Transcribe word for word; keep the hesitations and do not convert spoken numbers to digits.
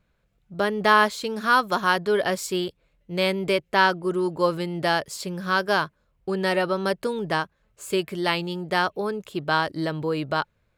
ꯕꯟꯗꯥ ꯁꯤꯡꯍ ꯕꯍꯥꯗꯨꯔ ꯑꯁꯤ ꯅꯦꯟꯗꯦꯗꯇ ꯒꯨꯔꯨ ꯒꯣꯕꯤꯟꯗ ꯁꯤꯡꯍꯒ ꯎꯅꯔꯕ ꯃꯇꯨꯡꯗ ꯁꯤꯈ ꯂꯥꯏꯅꯤꯡꯗ ꯑꯣꯟꯈꯤꯕ ꯂꯝꯕꯣꯏꯕ꯫